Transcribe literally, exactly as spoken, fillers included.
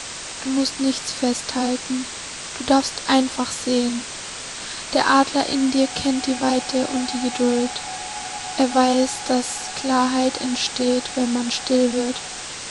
Du musst nichts festhalten, du darfst einfach sehen. Der Adler in dir kennt die Weite und die Geduld. Er weiß, dass Klarheit entsteht, wenn man still wird.